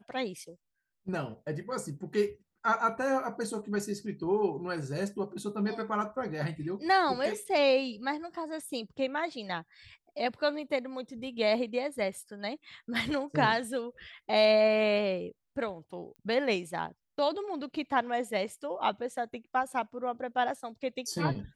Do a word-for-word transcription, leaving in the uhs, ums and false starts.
para isso. Não, é tipo assim, porque a, até a pessoa que vai ser escritor no exército, a pessoa também é preparada para a guerra, entendeu? Não, porque... eu sei, mas no caso assim, porque imagina, é porque eu não entendo muito de guerra e de exército, né? Mas no Sim. caso, é... pronto, beleza. Todo mundo que está no exército, a pessoa tem que passar por uma preparação, porque tem que estar